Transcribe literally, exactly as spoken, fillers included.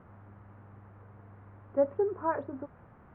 Different parts of the